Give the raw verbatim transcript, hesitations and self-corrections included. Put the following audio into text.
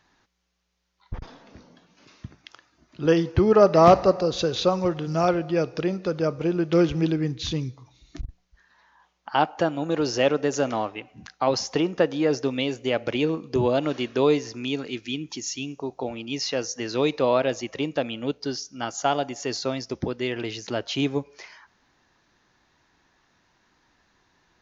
Leitura da ata da sessão ordinária dia trinta de abril de dois mil e vinte e cinco. Ata número zero dezenove. Aos trinta dias do mês de abril do ano de dois mil e vinte e cinco, com início às dezoito horas e trinta minutos, na Sala de Sessões do Poder Legislativo,